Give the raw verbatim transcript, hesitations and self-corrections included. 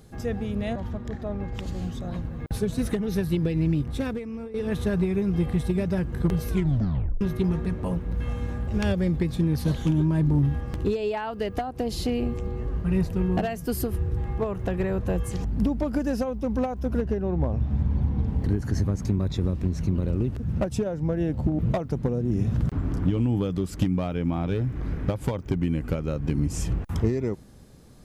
Ce bine, a făcut al lucru bun să ai. Să știți că nu se schimbă nimic. Ce avem noi ăștia de rând de câștigat dacă schimbă? Nu schimbă pe pont. Nu avem pe cine să punem mai bun. Ei au de toate și restul, restul suportă greutățile. După câte s-au întâmplat, cred că e normal. Credeți că se va schimba ceva prin schimbarea lui? Aceeași mărie cu altă pălărie. Eu nu văd o schimbare mare, dar foarte bine că a dat demisia. E rău.